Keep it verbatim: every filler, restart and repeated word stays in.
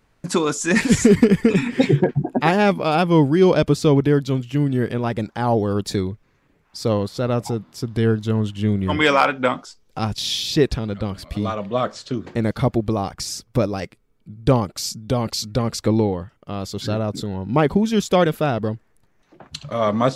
to assist. I have I have a real episode with Derrick Jones Junior in like an hour or two. So shout out to, to Derrick Jones Junior Gonna be a lot of dunks. A shit ton of dunks, P. A lot of blocks too. And a couple blocks, but like dunks, dunks, dunks galore. Uh, so shout out to him. Mike, who's your starting five, bro? Uh, my